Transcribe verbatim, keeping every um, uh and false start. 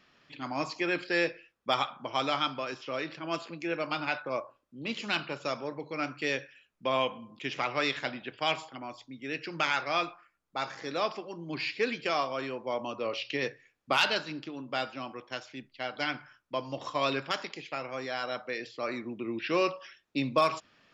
تماس گرفته و حالا هم با اسرائیل تماس میگیره و من حتی میتونم تصور بکنم که با کشورهای خلیج فارس تماس میگیره، چون به هر حال برخلاف اون مشکلی که آقای اوباما داشت که بعد از اینکه اون برجام رو تصویب کردن با مخالفت کشورهای عرب به اسرائیل روبرو شد، این بار